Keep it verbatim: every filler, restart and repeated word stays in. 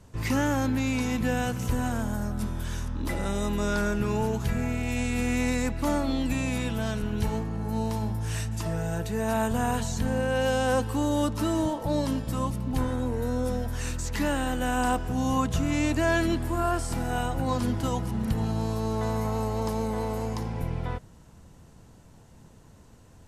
Kami datang memenuhi panggilan-Mu, tiadalah sekutu untuk-Mu. Segala puji dan kuasa untuk-Mu.